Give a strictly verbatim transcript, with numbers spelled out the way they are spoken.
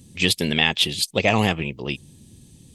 just in the matches. Like, I don't have any belief.